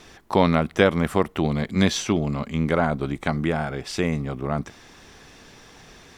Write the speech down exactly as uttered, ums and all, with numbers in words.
con alterne fortune, nessuno in grado di cambiare segno durante